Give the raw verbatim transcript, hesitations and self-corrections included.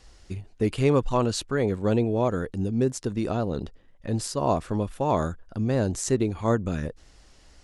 They came upon a spring of running water in the midst of the island, and saw from afar a man sitting hard by it.